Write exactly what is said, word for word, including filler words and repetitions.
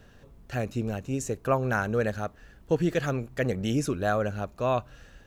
แทนทีมงานที่เซตกล้องนานด้วยนะครับพวกพี่ก็ทำกันอย่างดีที่สุดแล้วนะครับก็